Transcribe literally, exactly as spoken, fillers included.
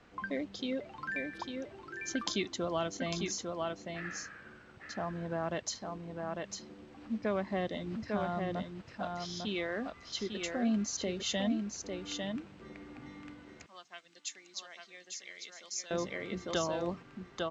Very cute. Very cute. Say cute to a lot of things. Cute to a lot of things. Tell me about it. Tell me about it. Go ahead and go come ahead and come up here up to here, the train station. The train station. I love having the trees right here. This area feels so area feels so dull.